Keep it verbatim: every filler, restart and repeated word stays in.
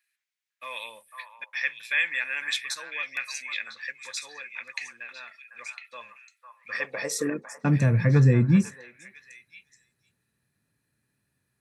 اه اه بحب، فاهم يعني، انا مش بصور نفسي، انا بحب اصور الاماكن اللي انا رحتها، بحب احس ان انا بستمتع بحاجه زي دي.